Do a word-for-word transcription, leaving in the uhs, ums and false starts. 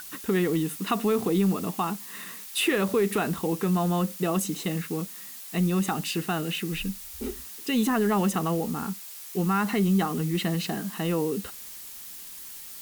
特别有意思，他不会回应我的话，却会转头跟猫猫聊起天，说哎，你又想吃饭了是不是？这一下就让我想到我妈，我妈她已经养了于闪闪还有